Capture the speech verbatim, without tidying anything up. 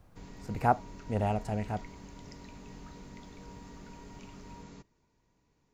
สวัสดีครับมีอะไรรับใช้ไหมครับ